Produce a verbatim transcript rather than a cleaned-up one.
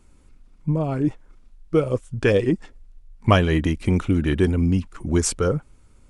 "My birthday," my lady concluded in a meek whisper.